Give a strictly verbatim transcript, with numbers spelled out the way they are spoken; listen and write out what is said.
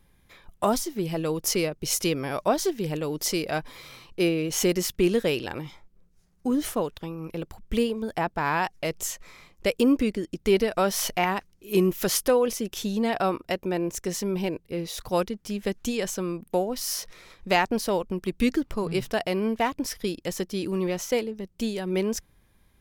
også vil have lov til at bestemme, og også vil have lov til at øh, sætte spillereglerne. Udfordringen eller problemet er bare, at der indbygget i dette også er en forståelse i Kina om, at man skal simpelthen øh, skrotte de værdier, som vores verdensorden blev bygget på mm. efter anden verdenskrig. Altså de universelle værdier, menneske,